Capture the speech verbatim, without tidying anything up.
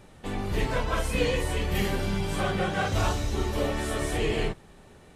Kita pasti singkir, sadar datang untuk sesi.